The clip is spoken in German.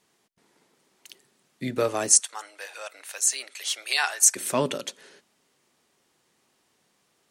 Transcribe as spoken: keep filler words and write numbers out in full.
Überweist man Behörden versehentlich mehr als gefordert?